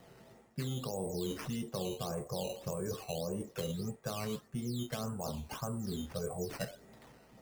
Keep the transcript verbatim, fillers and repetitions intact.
邊個會知道大角嘴海景街邊間雲吞麵最好食